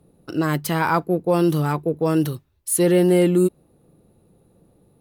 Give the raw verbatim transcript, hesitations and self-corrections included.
na-acha akwụkwọ ndụ akwụkwọ ndụ sere n'elu